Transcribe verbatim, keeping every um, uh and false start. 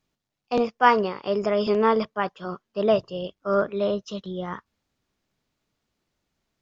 En España, el tradicional despacho de leche o lechería.